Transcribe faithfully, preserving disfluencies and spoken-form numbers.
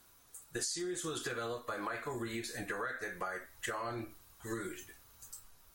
The series was developed by Michael Reaves and directed by Jon Gruden.